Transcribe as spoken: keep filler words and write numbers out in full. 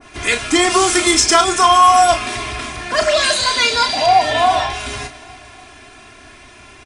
徹底分析しちゃうぞー。